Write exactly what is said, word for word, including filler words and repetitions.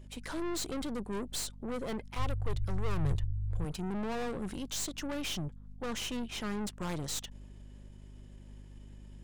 She comes into the groups with an adequate allurement, pointing the moral of each situation while she shines brightest.